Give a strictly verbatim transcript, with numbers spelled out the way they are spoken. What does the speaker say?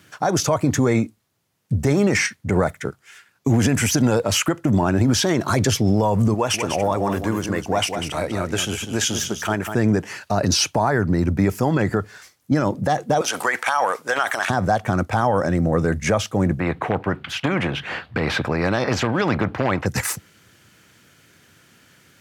I was talking to a Danish director who was interested in a, a script of mine, and he was saying, I just love the Western. Western. All I want to do is make Westerns. I, you know, this is this is the kind of thing that uh, inspired me to be a filmmaker. You know, that, that was a great power. They're not going to have that kind of power anymore. They're just going to be a corporate stooges, basically. And it's a really good point that they're